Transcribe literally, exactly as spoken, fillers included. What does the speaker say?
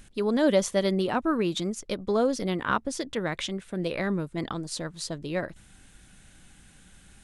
You will notice that in the upper regions, it blows in an opposite direction from the air movement on the surface of the Earth.